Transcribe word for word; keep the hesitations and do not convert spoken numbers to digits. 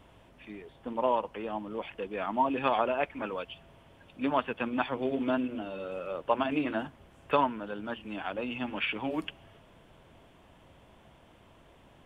في استمرار قيام الوحدة بأعمالها على أكمل وجه، لما ستمنحه من طمأنينة تامة للمجني عليهم والشهود